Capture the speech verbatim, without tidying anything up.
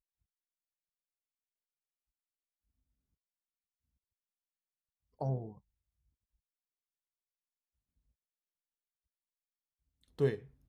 哦，对，